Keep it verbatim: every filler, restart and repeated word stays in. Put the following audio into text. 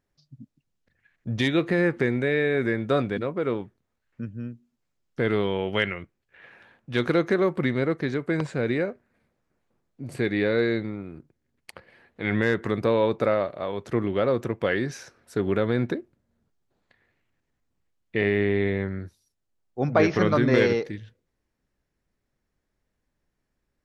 Yo digo que depende de en dónde, ¿no? Pero, Ujú. pero bueno, yo creo que lo primero que yo pensaría sería en, en irme de pronto a otra, a otro lugar, a otro país, seguramente. Em, Un de país en pronto donde, invertir.